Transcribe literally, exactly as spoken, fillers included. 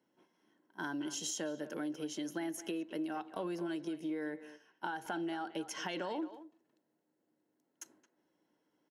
Um, and it should show that the orientation is landscape, and you always want to give your uh, thumbnail a title.